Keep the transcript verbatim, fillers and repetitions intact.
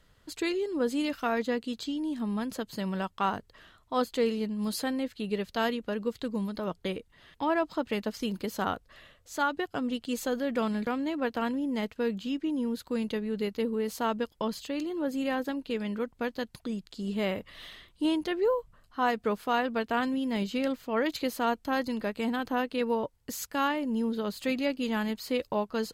Australian वज़ीर ख़ारजा की चीनी हम मनसब से मुलाकात, ऑस्ट्रेलियन मुसन्निफ की गिरफ्तारी पर गुफ्तगू मुतवक्के। और अब खबरें तफसील के साथ। साबिक़ अमरीकी सदर डोनाल्ड ट्रंप ने बरतानवी नेटवर्क जी बी न्यूज़ को इंटरव्यू देते हुए साबिक़ ऑस्ट्रेलियन वज़ीर आज़म केविन रुड पर तनक़ीद की है। ये interview high profile बरतानवी Nigel forage के साथ था, जिनका कहना था कि वो स्काई न्यूज़ ऑस्ट्रेलिया की जानिब से ऑकस